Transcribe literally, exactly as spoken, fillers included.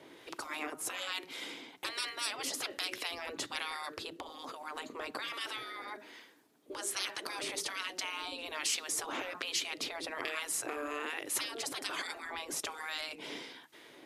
going outside. And then that was just a big thing on Twitter. People who were like, my grandmother was at the grocery store that day. You know, she was so happy. She had tears in her eyes. Uh, so just like a heartwarming story.